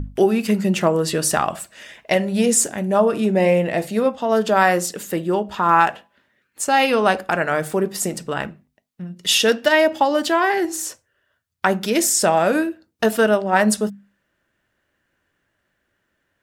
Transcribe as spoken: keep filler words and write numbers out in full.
All you can control is yourself. And yes, I know what you mean. If you apologize for your part, say you're like, I don't know, forty percent to blame. Should they apologize? I guess so, if it aligns with